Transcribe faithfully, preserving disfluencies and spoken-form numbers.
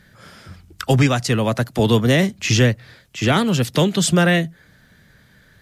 obyvateľov a tak podobne. Čiže, čiže áno, že v tomto smere